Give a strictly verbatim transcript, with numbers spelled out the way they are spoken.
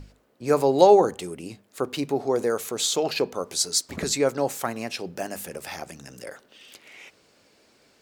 You have a lower duty for people who are there for social purposes because you have no financial benefit of having them there.